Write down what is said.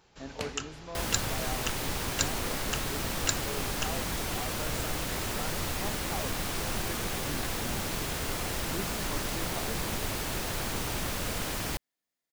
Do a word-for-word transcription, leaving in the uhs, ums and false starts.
and organismal biology,